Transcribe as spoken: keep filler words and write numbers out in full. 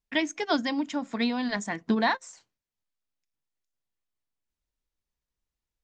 ¿Crees que nos dé mucho frío en las alturas?